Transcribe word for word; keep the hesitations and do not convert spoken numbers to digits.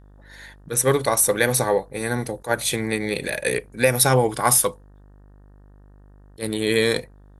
بس برضه بتعصب، لعبة صعبة يعني، أنا متوقعتش إن إن- لا، لعبة صعبة وبتعصب يعني.